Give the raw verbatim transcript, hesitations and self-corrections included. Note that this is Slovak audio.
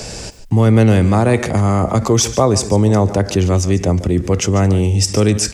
Moje meno je Marek a ako už Pali spomínal, taktiež vás vítam pri počúvaní historických